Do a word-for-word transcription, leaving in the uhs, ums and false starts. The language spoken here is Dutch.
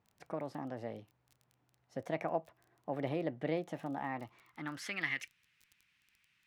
de korrels aan de zee. Ze trekken op over de hele breedte van de aarde en omsingelen het